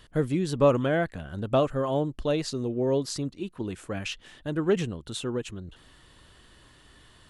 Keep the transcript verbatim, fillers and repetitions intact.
Her views about America and about her own place in the world seemed equally fresh and original to Sir Richmond.